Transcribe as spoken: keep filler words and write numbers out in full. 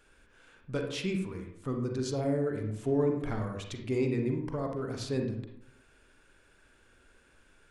but chiefly from the desire in foreign powers to gain an improper ascendant.